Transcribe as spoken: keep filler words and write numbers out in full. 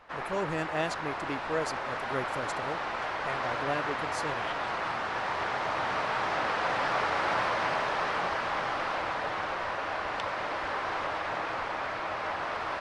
The Kohen asked me to be present at the Great Festival, and I gladly consented.